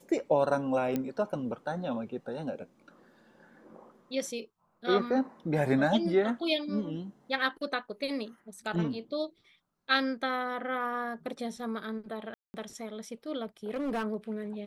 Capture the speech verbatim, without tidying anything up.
pasti orang lain itu akan bertanya sama kita, ya nggak, Ren? Iya sih. Iya um, kan, biarin aja. Aku yang mm-hmm. yang aku takutin nih sekarang mm. itu antara kerjasama antar antar sales itu lagi renggang hubungannya.